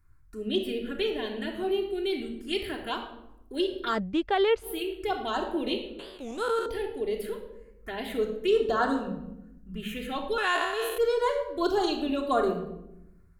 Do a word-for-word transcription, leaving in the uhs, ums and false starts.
তুমি যেভাবে রান্নাঘরের কোণে লুকিয়ে থাকা ওই আদ্যিকালের সিঙ্কটা বার করে পুনরুদ্ধার করেছ তা সত্যিই দারুণ। বিশেষজ্ঞ রাজমিস্ত্রিরাই বোধহয় এগুলো করেন।